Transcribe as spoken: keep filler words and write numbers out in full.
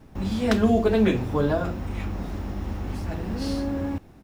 เฮียลูกก็ตั้งหนึ่งคนแล้ว